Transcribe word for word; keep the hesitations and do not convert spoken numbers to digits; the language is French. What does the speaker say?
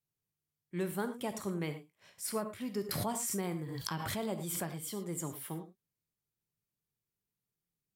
Le vingt-quatre mai, soit plus de trois semaines après la disparition des enfants,